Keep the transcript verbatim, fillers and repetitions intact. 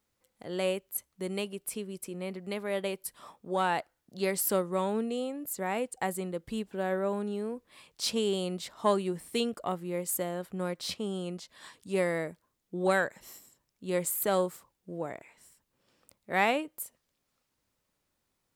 let the negativity, never let what your surroundings, right, as in the people around you, change how you think of yourself, nor change your worth, your self-worth, right?